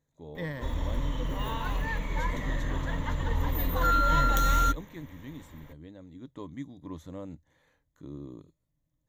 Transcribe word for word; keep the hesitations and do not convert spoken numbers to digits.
예. 엄격한 규정이 있습니다. 왜냐하면 이것도 미국으로서는 그